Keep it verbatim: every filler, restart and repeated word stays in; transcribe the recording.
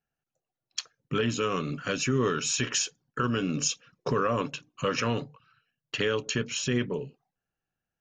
Blazon: azure, six ermines, courant, argent, tail-tip sable.